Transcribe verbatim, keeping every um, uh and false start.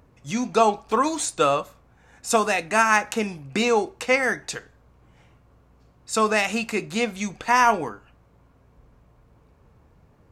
You go through stuff so that God can build character, so that he could give you power.